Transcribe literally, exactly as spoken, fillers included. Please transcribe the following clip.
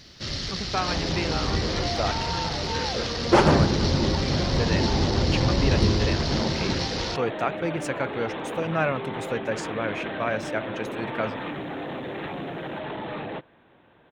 Non che fa ogni birra, no? Ćemo birati terena, ok. To je takva igrica kakva još postoji. Naravno, tu postoji taj survivorship bias, jako često ljudi kažu